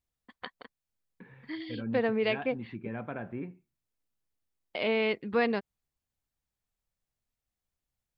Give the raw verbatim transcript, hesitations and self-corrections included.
Pero ni Pero mira siquiera, que, ni siquiera para ti. eh, bueno,